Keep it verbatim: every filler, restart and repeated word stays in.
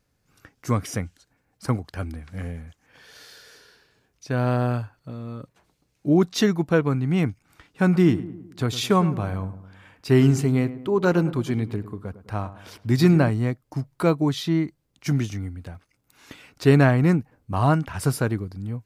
중학생 선곡 탐내요. 예. 자, 어, 오칠구팔 번님이 현디 저 시험 봐요. 제 인생의 또 다른 도전이 될 것 같아 늦은 나이에 국가고시 준비 중입니다. 제 나이는 마흔다섯 살이거든요.